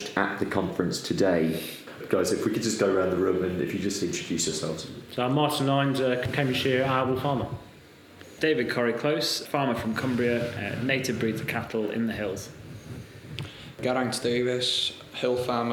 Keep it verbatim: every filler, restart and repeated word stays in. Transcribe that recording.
at the conference today. Guys, if we could just go around the room and if you just introduce yourselves. So I'm Martin Lyons, uh, Cambridgeshire Arable farmer. David Corrie-Close, farmer from Cumbria, uh, native breeds of cattle in the hills. Geraint Davis, hill farmer.